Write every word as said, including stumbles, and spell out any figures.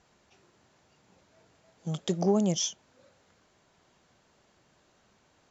ну ты гонишь